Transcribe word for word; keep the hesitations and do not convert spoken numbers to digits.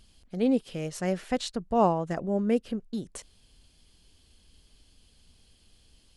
In any case, I have fetched a ball that will make him eat.